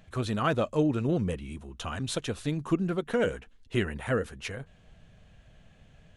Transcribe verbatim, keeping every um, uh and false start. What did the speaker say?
because in either olden or medieval times such a thing couldn't have occurred here in Herefordshire.